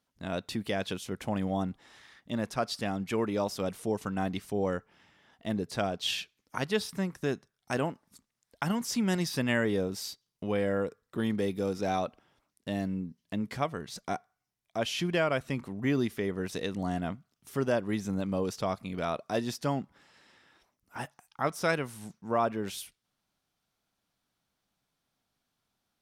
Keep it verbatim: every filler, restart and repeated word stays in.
uh, two catch-ups for twenty-one and a touchdown. Jordy also had four for ninety-four and a touch. I just think that I don't I don't see many scenarios where Green Bay goes out and and covers. I, a shootout, I think, really favors Atlanta for that reason that Mo was talking about. I just don't... I, outside of Rodgers